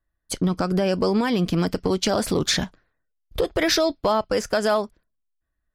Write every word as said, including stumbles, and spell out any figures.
Но когда я был маленьким, это получалось лучше. Тут пришел папа и сказал: